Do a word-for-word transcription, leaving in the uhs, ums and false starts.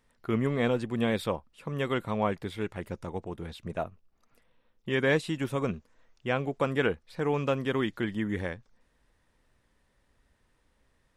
금융에너지 분야에서 협력을 강화할 뜻을 밝혔다고 보도했습니다. 이에 대해 시 주석은 양국 관계를 새로운 단계로 이끌기 위해